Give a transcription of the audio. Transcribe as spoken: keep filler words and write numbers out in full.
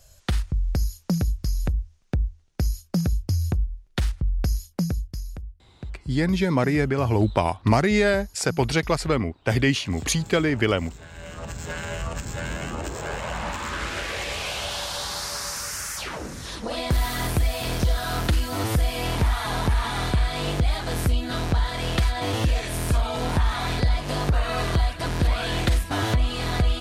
Jenže Marie byla hloupá. Marie se podřekla svému tehdejšímu příteli Vilému.